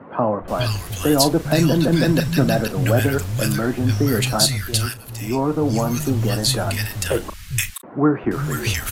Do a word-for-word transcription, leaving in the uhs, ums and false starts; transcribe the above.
power plants. They all depend on independent, no matter the weather, emergency, or time of day. You're the ones who get it done. We're here for you.